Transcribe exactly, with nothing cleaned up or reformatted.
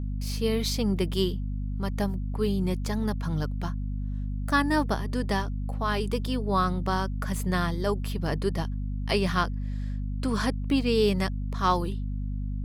ꯁꯦꯌꯔꯁꯤꯡꯗꯒꯤ ꯃꯇꯝ ꯀꯨꯏꯅ ꯆꯪꯅ ꯐꯪꯂꯛꯄ ꯀꯥꯟꯅꯕ ꯑꯗꯨꯗ ꯈ꯭ꯋꯥꯏꯗꯒꯤ ꯋꯥꯡꯕ ꯈꯥꯖꯅꯥ ꯂꯧꯈꯤꯕ ꯑꯗꯨꯗ ꯑꯩꯍꯥꯛ ꯇꯨꯍꯠꯄꯤꯔꯦꯅ ꯐꯥꯎꯢ ꯫